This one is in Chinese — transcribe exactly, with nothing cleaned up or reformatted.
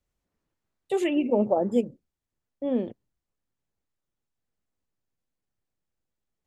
就是一种环境。嗯。